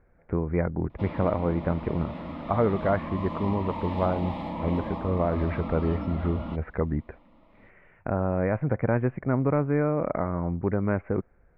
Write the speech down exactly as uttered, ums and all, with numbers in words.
tu Viagut. Michal, ahoj, vítám tě u nás. Ahoj Lukáši, děkuji moc za pozvání. Velmi si toho vážím, že tady můžu dneska být. Já jsem taky rád, že jsi k nám dorazil a budeme se